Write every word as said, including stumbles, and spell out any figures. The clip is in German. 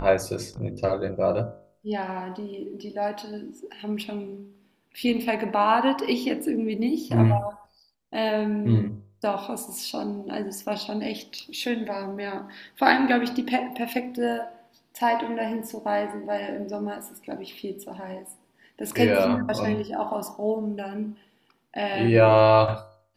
heißt es in Italien gerade. Ja, die, die Leute haben schon auf jeden Fall gebadet. Ich jetzt irgendwie nicht, Mhm. aber ähm, Mhm. doch, es ist schon, also es war schon echt schön warm, ja. Vor allem, glaube ich, die per perfekte Zeit, um dahin zu reisen, weil im Sommer ist es, glaube ich, viel zu heiß. Das kennst du ja Ja, und wahrscheinlich auch aus Rom dann. Ähm, ja,